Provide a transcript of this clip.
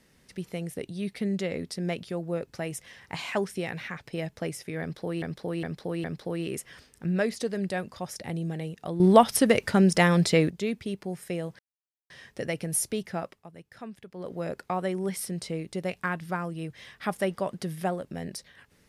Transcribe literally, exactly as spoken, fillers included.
to be things that you can do to make your workplace a healthier and happier place for your employee, employee, employee, employees. And most of them don't cost any money. A lot of it comes down to, do people feel that they can speak up? Are they comfortable at work? Are they listened to? Do they add value? Have they got development?